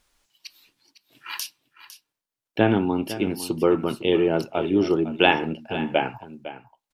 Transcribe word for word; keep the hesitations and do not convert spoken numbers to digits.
Tenements in suburban areas are usually bland and bent.